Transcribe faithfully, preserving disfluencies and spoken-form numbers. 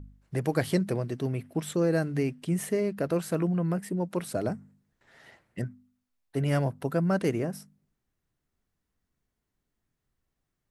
de poca gente, ponte tú, mis cursos eran de quince catorce alumnos máximo por sala. en- Teníamos pocas materias.